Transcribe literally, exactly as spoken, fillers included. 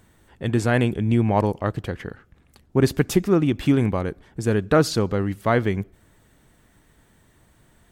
and designing a new model architecture. What is particularly appealing about it is that it does so by reviving